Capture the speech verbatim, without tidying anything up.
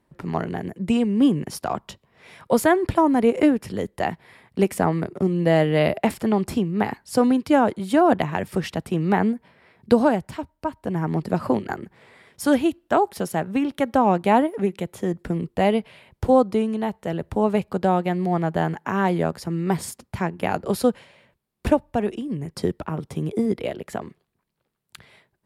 på morgonen. Det är min start. Och sen planar det ut lite liksom under, efter någon timme. Så om inte jag gör det här första timmen, då har jag tappat den här motivationen. Så hitta också så här, vilka dagar, vilka tidpunkter på dygnet eller på veckodagen, månaden är jag som mest taggad. Och så proppar du in typ allting i det liksom.